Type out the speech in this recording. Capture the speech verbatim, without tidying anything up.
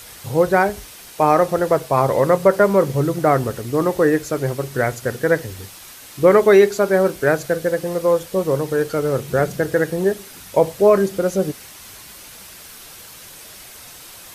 हो जाए, power of होने के बाद पावर ऑन ऑफ बटन और वॉल्यूम डाउन बटन दोनों को एक साथ यहाँ पर प्रेस करके रखेंगे। दोनों को एक साथ यहाँ पर प्रेस करके रखेंगे दोस्तों, दोनों को एक साथ यहाँ पर प्रेस करके रखेंगे। ओप्पो और इस तरह से